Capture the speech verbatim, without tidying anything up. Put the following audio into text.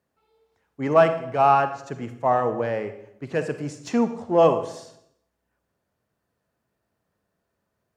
We like God to be far away because if he's too close,